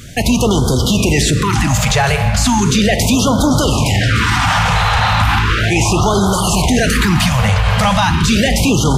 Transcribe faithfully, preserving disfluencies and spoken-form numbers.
gratuitamente il kit del supporter ufficiale su gillette fusion punto it. E se vuoi una rasatura da campione, prova Gillette Fusion